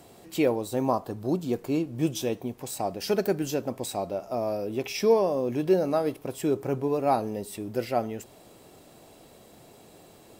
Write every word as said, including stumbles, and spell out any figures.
Суттєво займати будь-які бюджетні посади. Що таке бюджетна посада? Якщо людина навіть працює прибиральницею в державній установі,